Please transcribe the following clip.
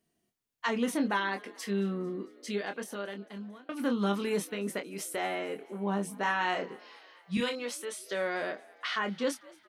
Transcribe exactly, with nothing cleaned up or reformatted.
I listened back to to your episode, and, and one of the loveliest things that you said was that you and your sister had just